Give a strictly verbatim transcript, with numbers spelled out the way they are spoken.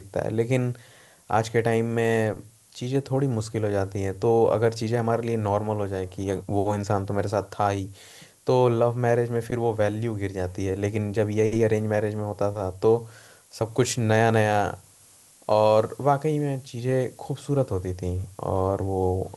सकता है। लेकिन आज के टाइम में चीज़ें थोड़ी मुश्किल हो जाती हैं। तो अगर चीज़ें हमारे लिए नॉर्मल हो जाए कि वो इंसान तो मेरे साथ था ही, तो लव मैरिज में फिर वो वैल्यू गिर जाती है। लेकिन जब यही अरेंज मैरिज में होता था तो सब कुछ नया नया और वाकई में चीज़ें खूबसूरत होती थी और वो